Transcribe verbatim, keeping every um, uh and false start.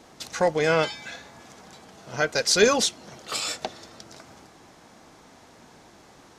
probably aren't. I hope that seals.